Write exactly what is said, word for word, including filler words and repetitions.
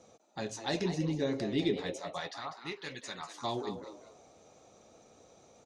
Als eigensinniger Gelegenheitsarbeiter lebt er mit seiner Frau in Berlin.